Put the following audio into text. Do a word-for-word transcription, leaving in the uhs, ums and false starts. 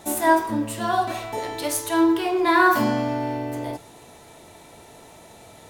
Self-control, you're just drunk enough.